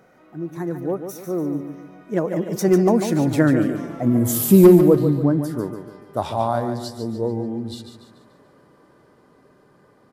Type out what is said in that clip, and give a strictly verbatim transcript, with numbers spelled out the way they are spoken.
And we kind of work through, you know, and it's an emotional journey. And you feel what he went through, the highs, the lows.